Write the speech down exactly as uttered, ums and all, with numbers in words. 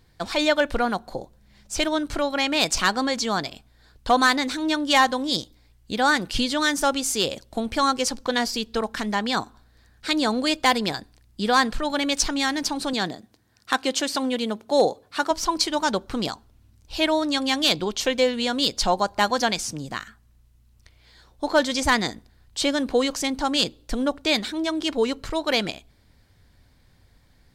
활력을 불어넣고 새로운 프로그램에 자금을 지원해 더 많은 학령기 아동이 이러한 귀중한 서비스에 공평하게 접근할 수 있도록 한다며 한 연구에 따르면 이러한 프로그램에 참여하는 청소년은 학교 출석률이 높고 학업 성취도가 높으며 해로운 영향에 노출될 위험이 적었다고 전했습니다. 호컬 주지사는 최근 보육센터 및 등록된 학령기 보육 프로그램에